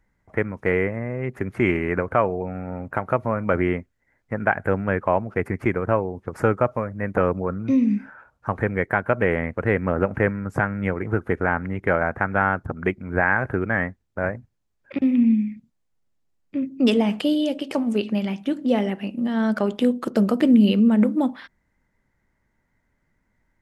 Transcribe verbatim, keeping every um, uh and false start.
thêm một cái chứng chỉ đấu thầu cao cấp thôi, bởi vì hiện tại tớ mới có một cái chứng chỉ đấu thầu kiểu sơ cấp thôi, nên tớ muốn Ừ. học thêm cái cao cấp để có thể mở rộng thêm sang nhiều lĩnh vực việc làm, như kiểu là tham gia thẩm định giá các thứ này đấy. Ừ. Ừ. Vậy là cái cái công việc này là trước giờ là bạn ờ, cậu chưa có- từng có kinh nghiệm mà đúng không?